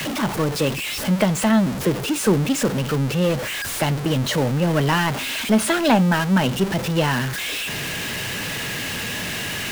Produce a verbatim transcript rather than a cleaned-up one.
กับโปรเจกต์ทั้งการสร้างตึกที่สูงที่สุดในกรุงเทพการเปลี่ยนโฉมเยาวราชและสร้างแลนด์มาร์คใหม่ที่พัทยา